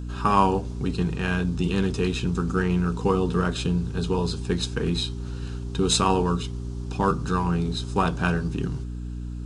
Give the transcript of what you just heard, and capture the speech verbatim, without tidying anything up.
how we can add the annotation for grain or coil direction as well as a fixed face to a SOLIDWORKS part drawings flat pattern view.